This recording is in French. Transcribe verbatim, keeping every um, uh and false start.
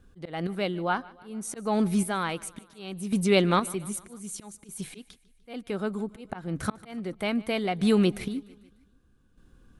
de la nouvelle loi et une seconde visant à expliquer individuellement ces dispositions spécifiques, telles que regroupées par une trentaine de thèmes tels la biométrie,